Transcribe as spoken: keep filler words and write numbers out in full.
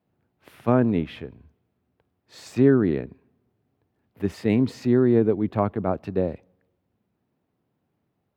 Phoenician, Syrian, the same Syria that we talk about today.